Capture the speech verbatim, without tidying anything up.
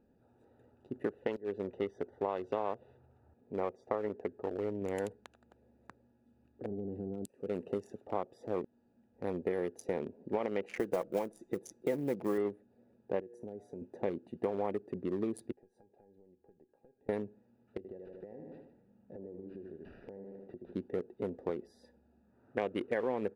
Keep your fingers in case it flies off. Now it's starting to go in there. I'm going to hang on to it in case it pops out. And there it's in. You want to make sure that once it's in the groove, that it's nice and tight. You don't want it to be loose, because sometimes when you put the clip in, it gets bent, and then we use the strength to keep it in place. Now the arrow on the